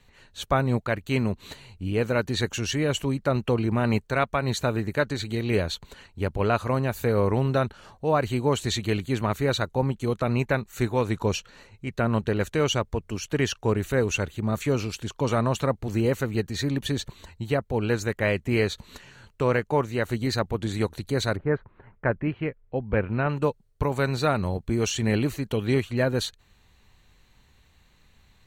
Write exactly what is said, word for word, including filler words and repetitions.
σπάνιου καρκίνου. Η έδρα της εξουσίας του ήταν το λιμάνι Τράπανη στα δυτικά της Σικελίας. Για πολλά χρόνια θεωρούνταν ο αρχηγός της σικελικής μαφίας ακόμη και όταν ήταν φυγόδικος. Ήταν ο τελευταίος από τους τρεις κορυφαίους αρχιμαφιόζους της Κόζα Νόστρα που διέφευγε της σύλληψης για πολλές δεκαετίες. Το ρεκόρ διαφυγής από τις διοκτικές αρχές κατήχε ο Μπερνάντο Προβενζάνο, ο οποίος συνελήφθη το δύο χιλιάδες